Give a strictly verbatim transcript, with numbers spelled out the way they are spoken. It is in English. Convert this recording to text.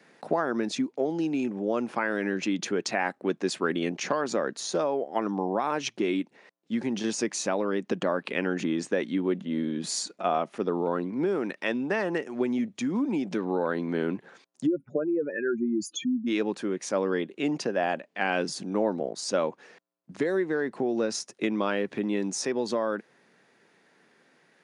requirements, you only need one fire energy to attack with this Radiant Charizard. So on a Mirage Gate, you can just accelerate the dark energies that you would use uh, for the Roaring Moon. And then when you do need the Roaring Moon, you have plenty of energies to be able to accelerate into that as normal. So very, very cool list, in my opinion. Sablezard